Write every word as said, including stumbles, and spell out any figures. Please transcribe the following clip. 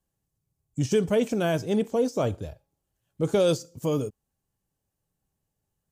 You shouldn't patronize any place like that, because for the